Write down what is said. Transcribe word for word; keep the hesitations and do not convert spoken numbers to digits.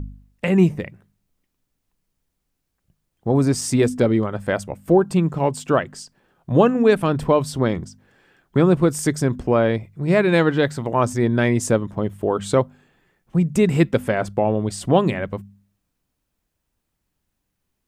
anything. What was his C S W on a fastball? fourteen called strikes. One whiff on twelve swings. We only put six in play. We had an average exit velocity of ninety-seven point four. So we did hit the fastball when we swung at it, but